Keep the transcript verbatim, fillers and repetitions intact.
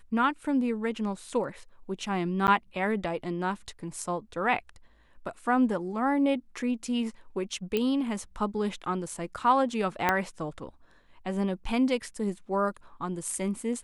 not from the original source, which I am not erudite enough to consult direct, but from the learned treatise which Bain has published on the psychology of Aristotle, as an appendix to his work on the senses